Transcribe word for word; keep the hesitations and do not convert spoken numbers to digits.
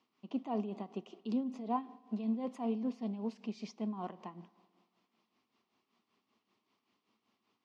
Ekitaldietatik iluntzera jendetza bildu zen eguzki sistema horretan.